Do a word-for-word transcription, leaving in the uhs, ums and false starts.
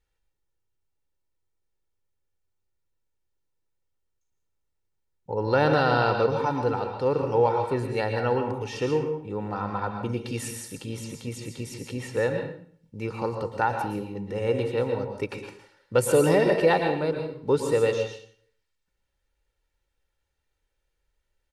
والله انا بروح عند العطار، هو حافظني يعني. انا اول ما اخش له يقوم مع- معبي لي كيس في كيس في كيس في كيس في كيس، فاهم؟ دي خلطه بتاعتي مديها لي، فاهم؟ واتكل. بس اقولها لك يعني وماله. بص يا باشا،